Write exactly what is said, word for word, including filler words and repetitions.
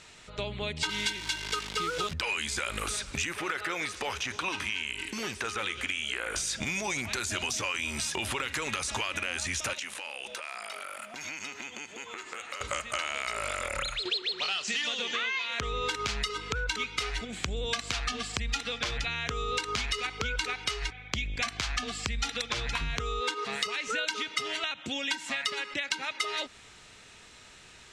Dois anos de Furacão Esporte Clube. Muitas alegrias, muitas emoções. O Furacão das Quadras está de volta. Brasil! Cima do meu garoto, quica com força. Por cima do meu garoto, quica, quica, quica. Por cima do meu garoto, faz eu de pula, pula e senta até acabar.